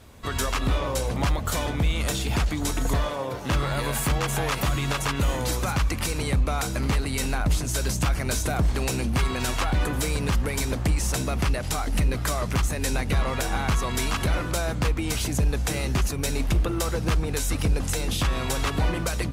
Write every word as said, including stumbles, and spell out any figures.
Drop low. Mama called me and she happy with the grow. Never ever yeah. fall for a party that's a no. Just pop the Kenny about a million options. Instead of talking, I stop doing the agreement. I'm rock arenas, bringing the peace. I'm bumping that park in the car, pretending I got all the eyes on me. Got a bad baby and she's independent. Too many people older than me that's seeking attention. When they want me about to